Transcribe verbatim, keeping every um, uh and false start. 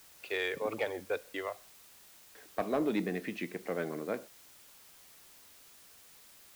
che organizzativa. Parlando di benefici che provengono da